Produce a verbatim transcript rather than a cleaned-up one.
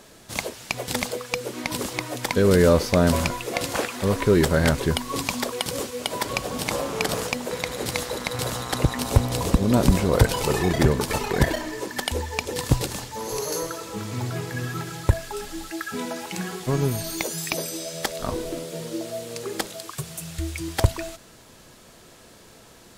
Stay away, yellow slime. I will kill you if I have to. I will not enjoy it, but it will be over quickly. What is... Oh.